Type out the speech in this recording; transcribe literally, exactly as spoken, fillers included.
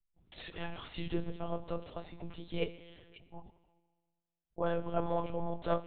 Alors si je devais faire un top trois, c'est compliqué. Ouais, vraiment, je remonte à